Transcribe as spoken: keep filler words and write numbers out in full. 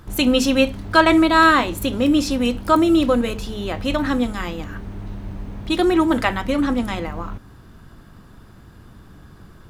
สิ่งมีชีวิตก็เล่นไม่ได้สิ่งไม่มีชีวิตก็ไม่มีบนเวทีอ่ะพี่ต้องทำยังไงอ่ะพี่ก็ไม่รู้เหมือนกันนะพี่ต้องทำยังไงแล้วอ่ะ